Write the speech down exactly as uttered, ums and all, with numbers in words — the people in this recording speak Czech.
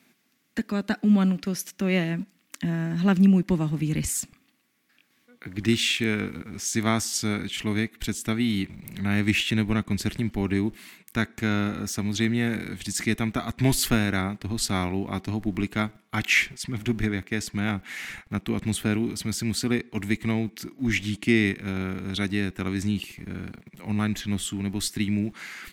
taková ta umanutost, to je hlavní můj povahový rys. Když si vás člověk představí na jevišti nebo na koncertním pódiu, tak samozřejmě vždycky je tam ta atmosféra toho sálu a toho publika, ač jsme v době, v jaké jsme, a na tu atmosféru jsme si museli odvyknout už díky řadě televizních online přenosů nebo streamů.